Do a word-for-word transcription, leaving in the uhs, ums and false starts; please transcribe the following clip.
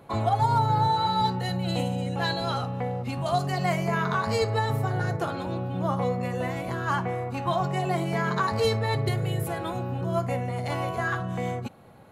Oh, Deni Lano, Hibogelea, Ibe Falaton, Mogelea, Hibogelea, Ibe Demis and Mogelea.